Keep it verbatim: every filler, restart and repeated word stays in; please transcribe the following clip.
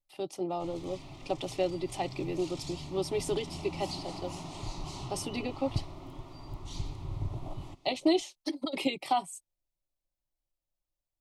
vierzehn war oder so. Ich glaube, das wäre so die Zeit gewesen, wo es mich, wo es mich so richtig gecatcht hätte. Hast du die geguckt? Echt nicht? Okay, krass.